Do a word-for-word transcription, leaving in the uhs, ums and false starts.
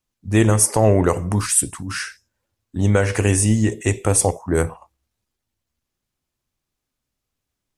Dès l'instant où leurs bouches se touchent, l'image grésille et passe en couleur.